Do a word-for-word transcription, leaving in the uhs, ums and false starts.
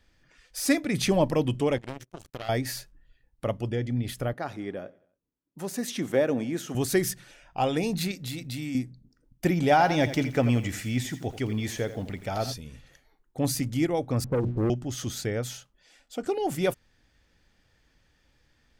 Sempre tinha uma produtora grande por trás para poder administrar a carreira. Vocês tiveram isso? Vocês, além de, de, de trilharem aquele caminho difícil, porque o início é complicado, sim, conseguiram alcançar o topo, o sucesso. Só que eu não via